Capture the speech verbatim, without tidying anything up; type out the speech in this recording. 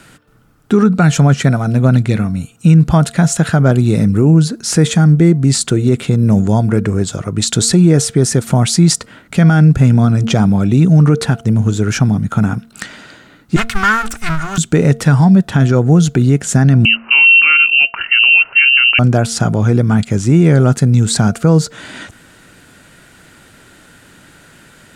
درود بر شما شنوندگان گرامی. این پادکست خبری امروز سه‌شنبه بیست و یکم نوامبر دو هزار و بیست و سه اس‌بی‌اس فارسی است که من پیمان جمالی اون رو تقدیم حضور شما می کنم. یک مرد امروز به اتهام تجاوز به یک زن در سواحل مرکزی ایالات نیو ساوت ولز